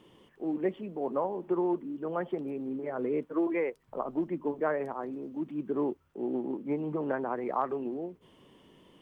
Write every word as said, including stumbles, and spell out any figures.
ဟိုလက်ရှိပေါ့နော်သူတို့ဒီလုပ်ငန်းရှင်တွေအနေနဲ့ကလည်းသူတို့ရဲ့အခုဒီကုန်ကြတဲ့ဟာကြီးအခုဒီသူတို့ဟိုရင်းနှီးမြှုပ်နှံတာတွေအားလုံးကို